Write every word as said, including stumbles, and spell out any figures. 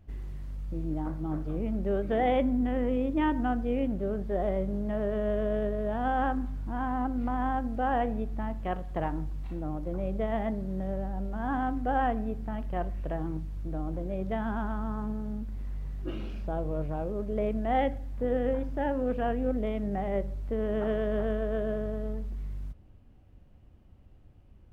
Il y en a d'une douzaine, il y en a d'une douzaine, à ma baillita cartran, dans des nédanes, à ma baillita cartran, dans des nédanes. Ça va j'ajoute les mettre, ça va j'ajoute les mettre.